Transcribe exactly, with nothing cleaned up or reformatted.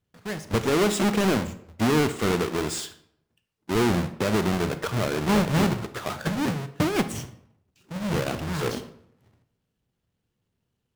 Yes. But there was some kind of beer fur that was really embedded into the car. Oh, the car.